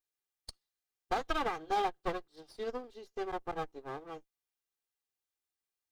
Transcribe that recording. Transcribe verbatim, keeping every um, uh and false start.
D'altra banda, l'actualització d'un sistema operatiu a una